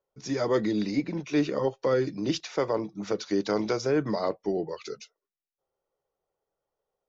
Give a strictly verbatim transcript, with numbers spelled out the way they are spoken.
Sie aber gelegentlich auch bei nicht verwandten Vertretern derselben Art beobachtet.